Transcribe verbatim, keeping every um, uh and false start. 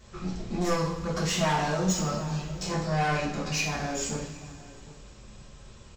you know, with the shadows, or temporary with the shadows.